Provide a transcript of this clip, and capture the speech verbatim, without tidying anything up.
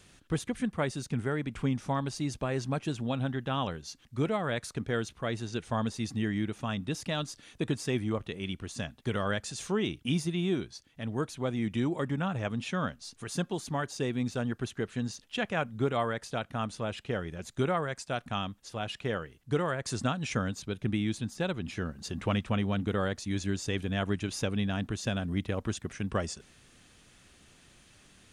Prescription prices can vary between pharmacies by as much as one hundred dollars. GoodRx compares prices at pharmacies near you to find discounts that could save you up to eighty percent. GoodRx is free, easy to use, and works whether you do or do not have insurance. For simple, smart savings on your prescriptions, check out goodrx.com slash carry. That's goodrx.com slash carry. GoodRx is not insurance, but can be used instead of insurance. In twenty twenty-one, GoodRx users saved an average of seventy-nine percent on retail prescription prices.